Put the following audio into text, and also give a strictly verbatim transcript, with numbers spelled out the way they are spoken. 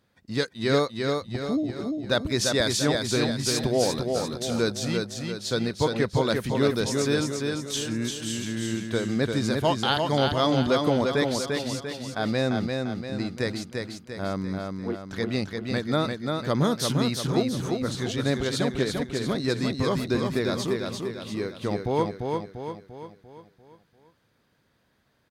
Il y a, il y a, il y a, il y a beaucoup d'appréciation de l'histoire. Là. Tu l'as dit, ce n'est pas que pour la figure de style, tu, tu te mets tes efforts à comprendre le contexte qui amène les textes. Um, oui, très bien. Maintenant, maintenant comment tu les trouves? Parce que j'ai l'impression qu'effectivement, il y a des profs de littérature qui n'ont pas...